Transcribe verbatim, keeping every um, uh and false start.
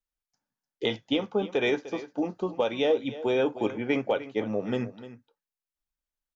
El tiempo entre estos puntos varía y puede ocurrir en cualquier momento.